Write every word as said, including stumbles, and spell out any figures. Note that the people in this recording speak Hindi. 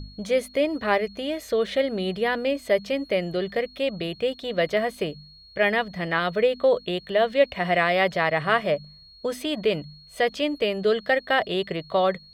जिस दिन भारतीय सोशल मीडिया में सचिन तेंदुलकर के बेटे की वजह से, प्रणव धनावड़े को एकलव्य ठहराया जा रहा है, उसी दिन, सचिन तेंदुलकर का एक रिकॉर्ड